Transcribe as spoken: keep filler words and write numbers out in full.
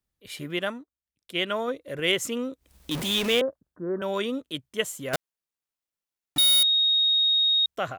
शिबिरं केनोय् raising इतीमे canoeing इत्यस्य स्तः